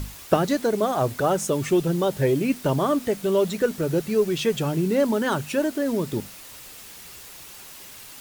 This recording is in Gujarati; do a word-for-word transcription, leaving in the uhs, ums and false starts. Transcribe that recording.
તાજેતરમાં અવકાશ સંશોધનમાં થયેલી તમામ ટેકનોલોજીકલ પ્રગતિઓ વિશે જાણીને મને આશ્ચર્ય થયું હતું.